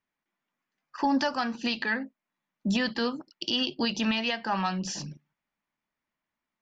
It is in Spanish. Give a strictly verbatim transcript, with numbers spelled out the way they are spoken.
Junto con Flickr, YouTube y Wikimedia Commons.